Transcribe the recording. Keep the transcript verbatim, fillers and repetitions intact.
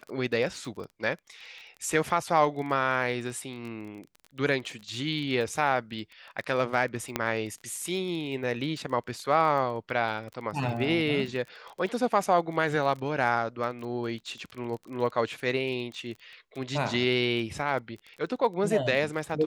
uma ideia sua, né? Se eu faço algo mais, assim, durante o dia, sabe? Aquela vibe, assim, mais piscina ali, chamar o pessoal pra tomar Ah, cerveja. Ou então se eu faço algo mais elaborado à noite, tipo, num, lo- num local diferente, com tá. D J, sabe? Eu tô com algumas ideias, Não. mas tá